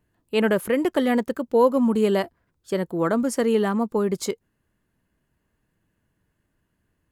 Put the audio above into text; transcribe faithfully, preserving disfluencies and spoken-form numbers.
என்னோட ஃப்ரெண்டு கல்யாணத்துக்கு போக முடியல, எனக்கு உடம்பு சரியில்லாம போயிடுச்சு.